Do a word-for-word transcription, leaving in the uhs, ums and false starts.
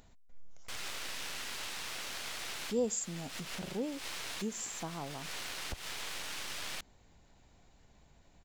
Песня икры и сала.